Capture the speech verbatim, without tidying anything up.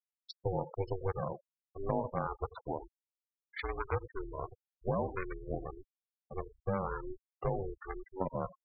Thorpe was a widow, a North Ireland woman. She was a country woman, well-meaning woman, and a fine, gold-tongued lover.